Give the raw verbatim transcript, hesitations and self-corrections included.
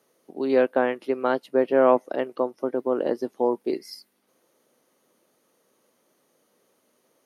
We are currently much better off and comfortable as a four-piece.